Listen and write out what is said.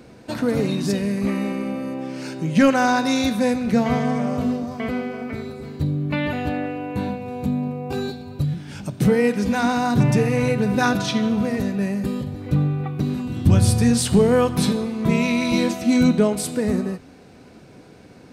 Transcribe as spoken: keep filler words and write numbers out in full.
Crazy, you're not even gone. I pray there's not a day without you in it. What's this world to me if you don't spin it?